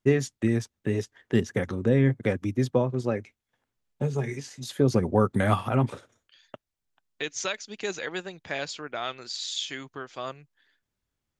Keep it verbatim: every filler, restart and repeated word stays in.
this, this, this, this. Gotta go there. I gotta beat this boss. It's like, I was like, it just feels like work now. I don't. It sucks because everything past Radahn is super fun.